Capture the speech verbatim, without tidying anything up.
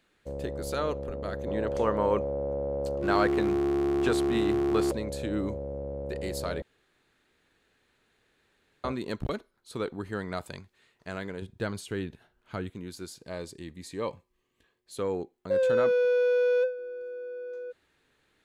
Take this out, put it back in unipolar mode. Now I can just be listening to the A side on the input so that we're hearing nothing. And I'm going to demonstrate how you can use this as a V C O. So I'm going to turn up.